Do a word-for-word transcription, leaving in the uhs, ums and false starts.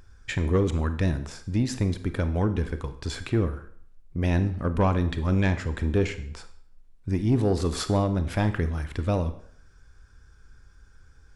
grows more dense, these things become more difficult to secure. Men are brought into unnatural conditions. The evils of slum and factory life develop.